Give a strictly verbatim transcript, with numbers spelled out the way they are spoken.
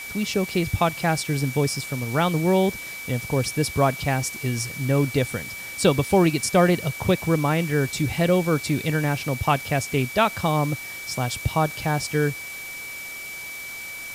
We showcase podcasters and voices from around the world, and of course, this broadcast is no different. So before we get started, a quick reminder to head over to international podcast day dot com slash podcaster